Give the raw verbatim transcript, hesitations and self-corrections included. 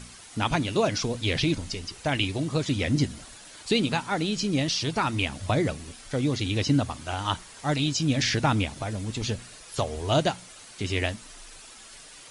哪怕你乱说也是一种见解。但理工科是严谨的，所以你看二零一七年十大缅怀人物，这又是一个新的榜单啊。二零一七年十大缅怀人物就是走了的这些人。